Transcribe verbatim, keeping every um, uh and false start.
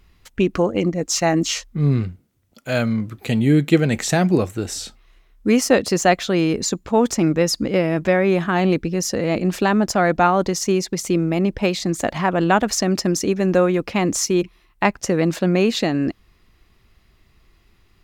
people in that sense. Mm. Um, can you give an example of this? Research is actually supporting this uh, very highly because uh, inflammatory bowel disease, we see many patients that have a lot of symptoms, even though you can't see active inflammation.